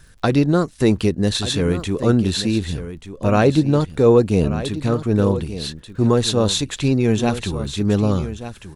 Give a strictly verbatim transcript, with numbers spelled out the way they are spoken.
I did not think it necessary to undeceive him, but I did not go again to Count Rinaldi's, whom I saw sixteen years afterwards in Milan.